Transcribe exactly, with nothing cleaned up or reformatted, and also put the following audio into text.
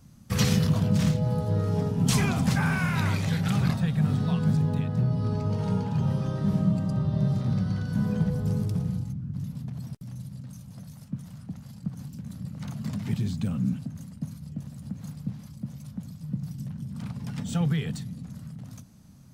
Taken as long as it did. It is done. So be it.